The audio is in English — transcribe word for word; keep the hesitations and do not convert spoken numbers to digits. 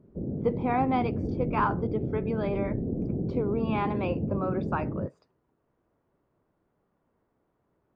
The paramedics took out the defibrillator to reanimate the motorcyclist.